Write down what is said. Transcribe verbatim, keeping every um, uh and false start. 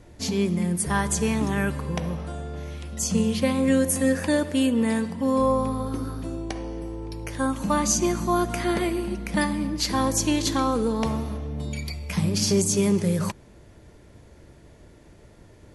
只能擦肩而过，既然如此何必难过，看花谢花开，看潮起潮落，看世间被